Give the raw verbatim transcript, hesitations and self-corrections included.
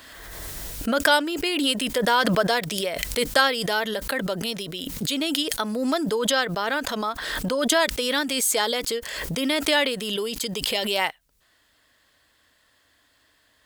मकामी भेड़ियें दी तदाद बधा'रदी ऐ ते धारीदार लक्कड़ बग्घें दी बी, जिनेंगी अमूमन दो ज्हार बारां थमां दो ज्हार तेरां दे स्यालै च दिनै ध्याड़े दी लोई च दिक्खेआ गेआ ऐ।